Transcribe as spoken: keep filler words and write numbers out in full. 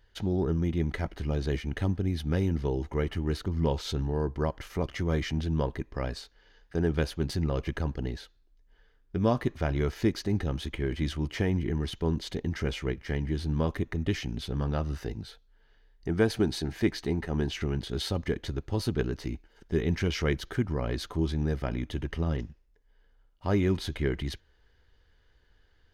Small and medium capitalization companies may involve greater risk of loss and more abrupt fluctuations in market price than investments in larger companies. The market value of fixed income securities will change in response to interest rate changes and market conditions, among other things. Investments in fixed income instruments are subject to the possibility that interest rates could rise, causing their value to decline. High-yield securities